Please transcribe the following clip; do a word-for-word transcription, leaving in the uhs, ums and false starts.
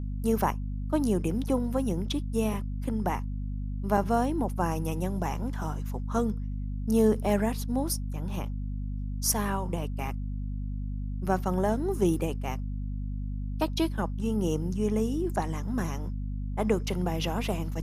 Như vậy, có nhiều điểm chung với những triết gia khinh bạc và với một vài nhà nhân bản thời phục hưng như Erasmus chẳng hạn. Sao Descartes? Và phần lớn vì Descartes. Các triết học duy nghiệm, duy lý và lãng mạn đã được trình bày rõ ràng và